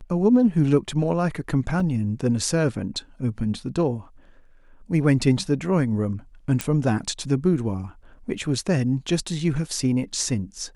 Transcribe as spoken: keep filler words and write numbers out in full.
A woman who looked more like a companion than a servant opened the door. We went into the drawing-room, and from that to the boudoir, which was then just as you have seen it since.